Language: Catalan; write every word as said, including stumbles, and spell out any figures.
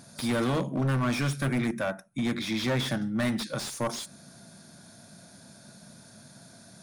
guiador una major estabilitat i exigeixen menys esforç